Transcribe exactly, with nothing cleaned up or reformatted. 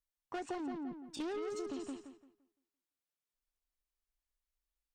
午前じゅうにじです。